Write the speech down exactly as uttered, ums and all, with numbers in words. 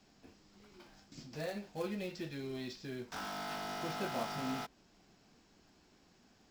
Then all you need to do is to push the button